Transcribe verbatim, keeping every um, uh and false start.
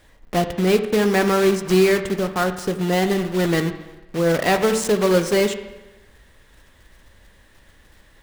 that make their memories dear to the hearts of men and women wherever civilization